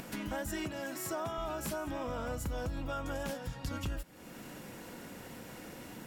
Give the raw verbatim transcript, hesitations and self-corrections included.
از این احساسم و از قلبمه تو که